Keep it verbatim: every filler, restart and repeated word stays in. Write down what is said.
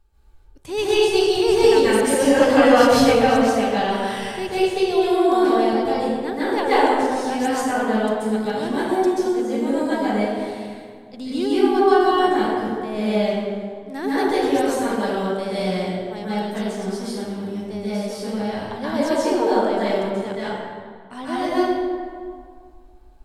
定期的なんですよ。これはしてからしてから定期的に思うのはやっぱりなんであの気がしたんだろうっていうのがまだにちょっと自分の中で理由がわからなくて、なんで気がしたんだろうって、まあ、やっぱりその師匠にも言ってて、師匠があれは違うだったよって言って、あれだ